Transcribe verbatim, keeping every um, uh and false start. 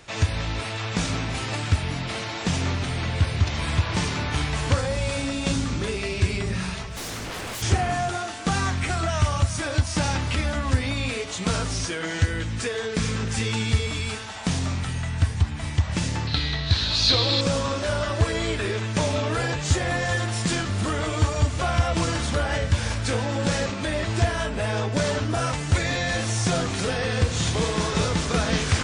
Certainty. So long I waited for a chance to prove I was right. Don't let me down now when my fists are clenched for the fight.